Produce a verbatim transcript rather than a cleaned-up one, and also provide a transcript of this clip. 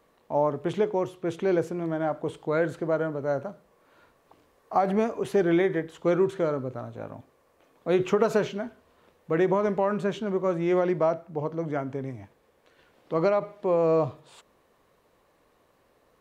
और पिछले कोर्स पिछले लेसन में मैंने आपको स्क्वायर्स के बारे में बताया था। आज मैं उससे रिलेटेड स्क्वायर रूट्स के बारे में बताना चाह रहा हूँ। और एक छोटा सेशन है, बट ये बहुत इंपॉर्टेंट सेशन है, बिकॉज ये वाली बात बहुत लोग जानते नहीं हैं। तो अगर आप